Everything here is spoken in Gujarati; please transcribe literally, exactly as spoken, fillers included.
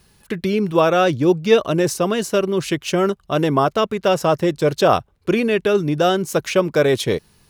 ટીમ દ્વારા યોગ્ય અને સમયસરનું શિક્ષણ અને માતાપિતા સાથે ચર્ચા પ્રિનેટલ નિદાન સક્ષમ કરે છે.